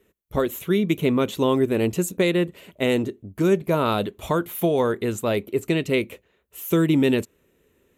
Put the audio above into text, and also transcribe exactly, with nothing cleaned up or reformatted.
Part three became much longer than anticipated, and good God, part four is like, it's going to take thirty minutes.